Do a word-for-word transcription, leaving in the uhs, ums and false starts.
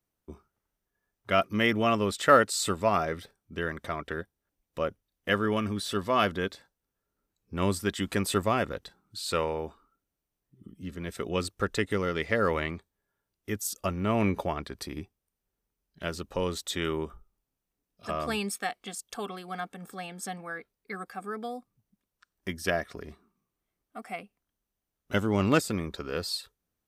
got made one of those charts survived their encounter, but everyone who survived it knows that you can survive it. So even if it was particularly harrowing, it's a known quantity as opposed to the um, planes that just totally went up in flames and were irrecoverable? Exactly. Okay. Everyone listening to this